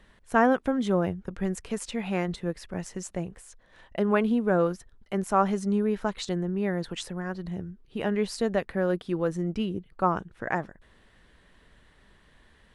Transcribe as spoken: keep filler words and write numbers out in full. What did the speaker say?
Silent from joy, the prince kissed her hand to express his thanks, and when he rose and saw his new reflection in the mirrors which surrounded him, he understood that Curlicue was indeed gone forever.